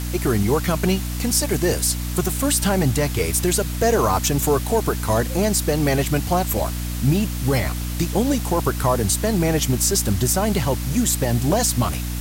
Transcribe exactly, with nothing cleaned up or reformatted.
Maker in your company? Consider this. For the first time in decades, there's a better option for a corporate card and spend management platform. Meet Ramp, the only corporate card and spend management system designed to help you spend less money.